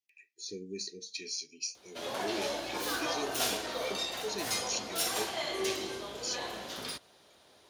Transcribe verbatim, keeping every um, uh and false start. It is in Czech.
V souvislosti s výstavbou je kritizován poškození přírody a životního prostředí.